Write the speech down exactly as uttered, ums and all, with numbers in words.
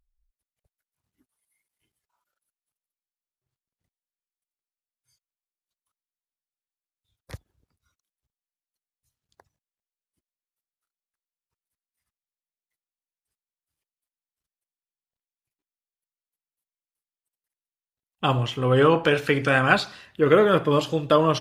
Vamos, lo veo perfecto además. Yo creo que nos podemos juntar unos